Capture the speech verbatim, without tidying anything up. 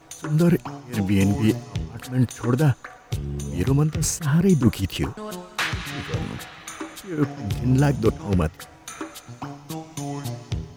सुन्दर Airbnb apartment छोड्दा मेरो मन त साह्रै दुखी थियो। के गर्नु, यो घिनलाग्दो ठाउँमा थियो।